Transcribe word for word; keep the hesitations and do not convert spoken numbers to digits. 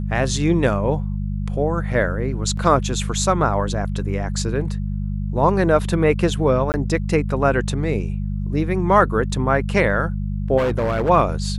As you know, poor Harry was conscious for some hours after the accident, long enough to make his will and dictate the letter to me, leaving Margaret to my care, boy though I was.